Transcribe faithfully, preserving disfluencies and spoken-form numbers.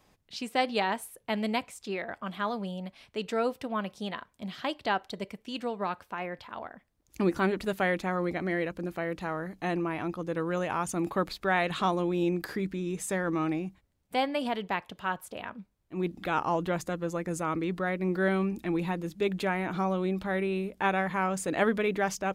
She said yes, and the next year, on Halloween, they drove to Wanakina and hiked up to the Cathedral Rock Fire Tower. And we climbed up to the fire tower. We got married up in the fire tower, and my uncle did a really awesome Corpse Bride Halloween creepy ceremony. Then they headed back to Potsdam. And we got all dressed up as like a zombie bride and groom, and we had this big giant Halloween party at our house, and everybody dressed up